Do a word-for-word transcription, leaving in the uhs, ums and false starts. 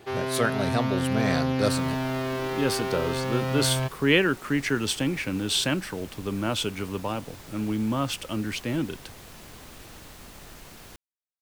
That certainly humbles man, doesn't it? Yes, it does. This creator-creature distinction is central to the message of the Bible, and we must understand it.